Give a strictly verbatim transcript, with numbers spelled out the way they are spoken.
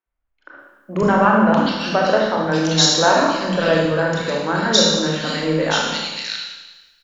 D'una banda, va traçar una línia clara entre la ignorància humana i el coneixement ideal.